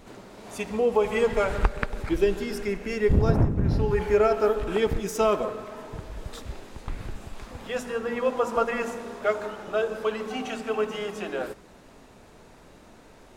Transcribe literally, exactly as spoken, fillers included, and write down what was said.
седьмого века в Византийской империи к власти пришел император Лев Исавр. Если на него посмотреть как на политического деятеля,